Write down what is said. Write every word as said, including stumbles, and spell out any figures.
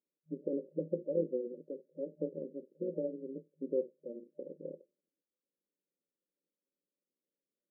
Und seine flache Bauweise hat das Grabfeld eine hervorragende Luftwiderstandsfähigkeit.